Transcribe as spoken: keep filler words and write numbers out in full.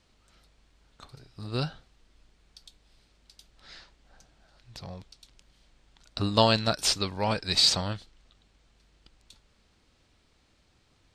call it the, and I'll align that to the right this time.